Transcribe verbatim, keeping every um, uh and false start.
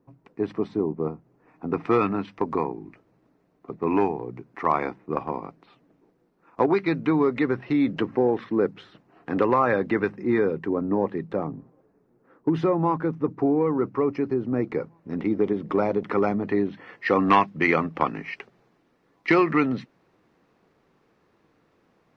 is for silver, and the furnace for gold. But the Lord trieth the hearts. A wicked doer giveth heed to false lips, and a liar giveth ear to a naughty tongue. Whoso mocketh the poor reproacheth his Maker, and he that is glad at calamities shall not be unpunished. Children's